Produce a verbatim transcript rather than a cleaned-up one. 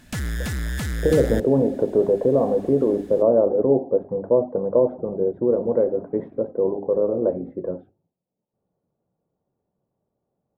selles on toonitatud, et elame keerulisel ajal Euroopas ning vaatame kaastunde ja suure murega kristlaste olukorrale Lähis-Idas.